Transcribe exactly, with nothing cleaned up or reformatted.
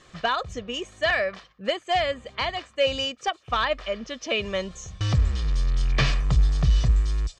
About to be served. This is N X Daily Top five Entertainment.